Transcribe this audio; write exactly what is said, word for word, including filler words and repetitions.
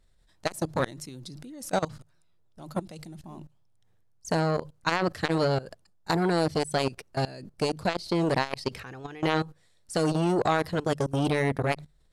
That's important too. Just be yourself. Don't come faking the funk. So I have a kind of a, I don't know if it's like a good question, but I actually kind of want to know. So you are kind of like a leader, direct,